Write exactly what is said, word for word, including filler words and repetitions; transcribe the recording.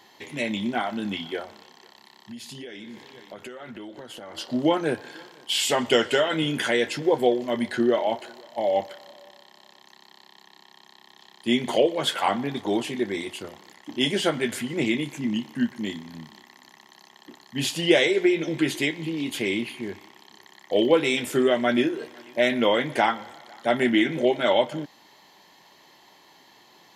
Den er en enarmet neger. Vi stiger ind, og døren lukker sig, og skuerne, som dør døren i en kreaturvogn, når vi kører op og op. Det er en grov og skræmmende godselevator. Ikke som den fine hen i klinikbygningen. Vi stiger af ved en ubestemmelig etage. Overlægen fører mig ned af en nøgen gang, der med mellemrum er opbygget.